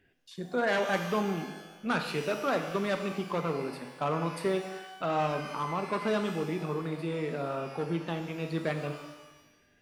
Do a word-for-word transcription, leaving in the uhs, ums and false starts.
সে তো এ- একদম, না সেটা তো একদমই আপনি ঠিক কথা বলেছেন। কারণ হচ্ছে আহ, আমার কথাই আমি বলি, ধরুন এই যে কোভিড নাইন্টিনের যে প্যান্ডামিক